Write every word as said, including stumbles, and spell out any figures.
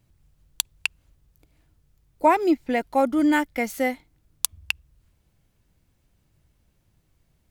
Kwami ƒle kɔɖu na kese.